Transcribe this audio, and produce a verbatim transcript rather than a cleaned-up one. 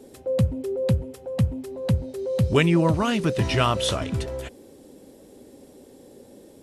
When you arrive at the job site,